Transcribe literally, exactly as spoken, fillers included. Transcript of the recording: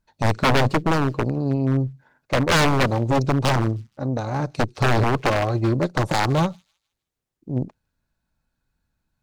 Cơ quan chức năng cũng cảm ơn và động viên tinh thần, anh đã kịp thời hỗ trợ giữ bắt tội phạm đó.